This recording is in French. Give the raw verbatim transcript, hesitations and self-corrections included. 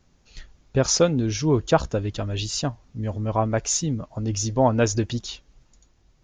Personne ne joue aux cartes avec un magicien, murmura Maxime en exhibant un as de pique.